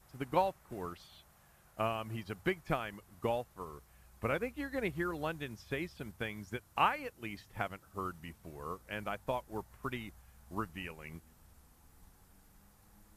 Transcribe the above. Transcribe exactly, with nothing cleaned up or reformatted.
to the golf course. Um, he's a big-time golfer. But I think you're going to hear London say some things that I at least haven't heard before, and I thought were pretty revealing.